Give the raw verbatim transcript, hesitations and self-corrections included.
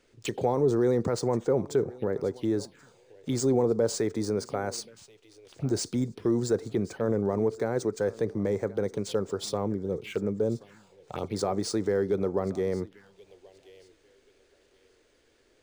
Jaquan was really impressive on film too, right? Like he is easily one of the best safeties in this class. The speed proves that he can turn and run with guys, which I think may have been a concern for some, even though it shouldn't have been. Um, he's obviously very good in the run game.